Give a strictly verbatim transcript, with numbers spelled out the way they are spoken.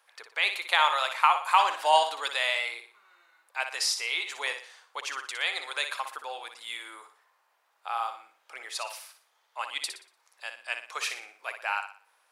to bank account, or like how, how involved were they at this stage with what you were doing, and were they comfortable with you um, putting yourself on YouTube and, and pushing like that